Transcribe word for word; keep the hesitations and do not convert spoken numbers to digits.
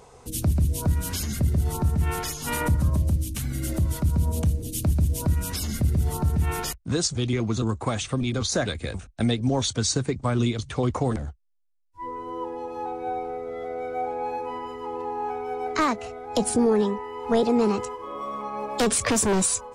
This video was a request from Edo Sedikev, and made more specific by Leah's Toy Corner. Ugh, it's morning. Wait a minute. It's Christmas.